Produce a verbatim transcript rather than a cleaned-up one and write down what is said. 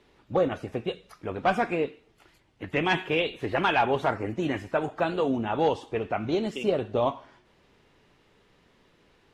Bueno, sí, efectivamente. Lo que pasa que el tema es que se llama La Voz Argentina, se está buscando una voz, pero también es sí. cierto